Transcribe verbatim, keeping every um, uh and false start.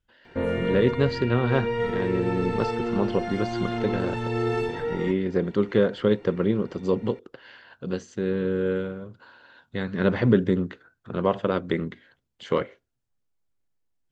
لقيت نفسي اللي هو ها يعني ماسكة المضرب دي بس محتاجة يعني ايه زي ما تقول كده شوية تمرين وتتظبط. بس آه، يعني أنا بحب البنج. أنا بعرف ألعب بنج شوية.